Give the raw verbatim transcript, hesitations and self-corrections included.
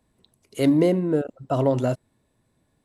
Et même, euh, parlant de la